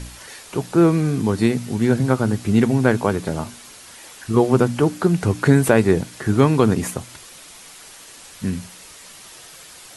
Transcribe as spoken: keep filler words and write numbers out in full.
조금 뭐지 우리가 생각하는 비닐봉다리 과자 있잖아. 그거보다 조금 더 큰 사이즈 그건 거는 있어. 음.